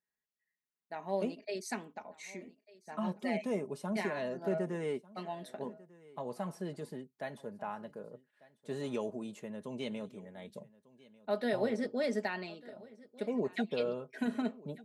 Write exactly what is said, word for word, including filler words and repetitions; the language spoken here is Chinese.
然后你可以上岛去，然后哦，对对，我想起来了，对对对对，观光船。我啊，我上次就是单纯搭那个，就是游湖一圈的，中间也没有停的那一种。哦，对，我也是，我也是搭那一个，就哎，我记得你